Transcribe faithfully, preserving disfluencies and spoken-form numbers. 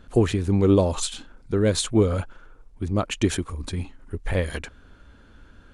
Forty of them were lost. The rest were, with much difficulty, repaired.